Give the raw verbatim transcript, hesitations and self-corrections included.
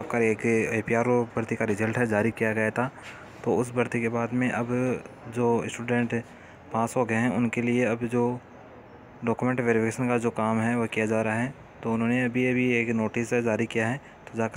आपका एक A P R O भर्ती का रिज़ल्ट है जारी किया गया था। तो उस भर्ती के बाद में अब जो स्टूडेंट पास हो गए हैं उनके लिए अब जो डॉक्यूमेंट वेरिफिकेशन का जो काम है वो किया जा रहा है। तो उन्होंने अभी अभी एक नोटिस जारी किया है, तो जाकर